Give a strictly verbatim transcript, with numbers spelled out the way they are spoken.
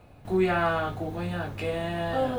กูอยากกูก็อยากแก้